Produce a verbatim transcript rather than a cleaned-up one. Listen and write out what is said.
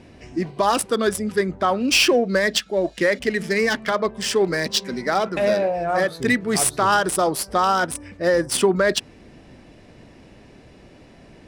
E basta nós inventar um showmatch qualquer que ele vem e acaba com o showmatch, tá ligado, é, velho? Absurdo, é Tribo absurdo. Stars, All Stars, é showmatch